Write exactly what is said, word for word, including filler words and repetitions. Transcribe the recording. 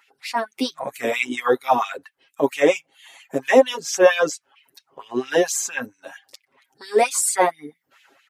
上帝。Okay, your God. Okay, and then it says, listen. Listen.